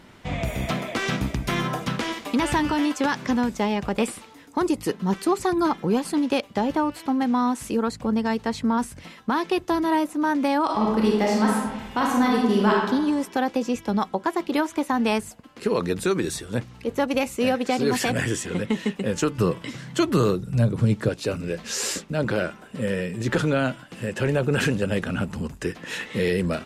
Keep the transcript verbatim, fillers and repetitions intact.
皆さんこんにちは、門内彩子です。本日松尾さんがお休みで代打を務めます。よろしくお願いいたします。マーケットアナライズマンデーをお送りいたします。パーソナリティは金融ストラテジストの岡崎亮介さんです。今日は月曜日ですよね。月曜日です。水曜日じゃありません。水曜日じゃないですよね。えちょっとちょっとなんか雰囲気変わっちゃうので、なんか、えー、時間が、えー、足りなくなるんじゃないかなと思って、えー、今